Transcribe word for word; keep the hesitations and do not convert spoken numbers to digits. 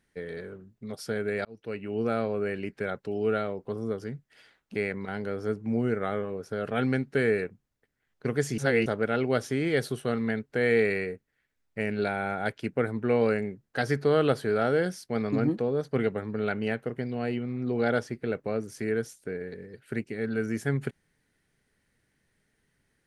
eh, no sé, de autoayuda o de literatura o cosas así, que mangas. Es muy raro. O sea, realmente creo que si saber algo así es usualmente en la, aquí, por ejemplo, en casi todas las ciudades, bueno, no en Ujú. todas, porque por ejemplo en la mía creo que no hay un lugar así que le puedas decir, este, friki, les dicen